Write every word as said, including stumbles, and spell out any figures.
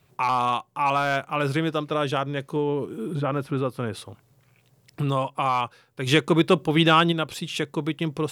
A, ale, ale zřejmě tam teda žádné, jako, žádné civilizace nejsou. No a takže jakoby to povídání napříč jakoby tím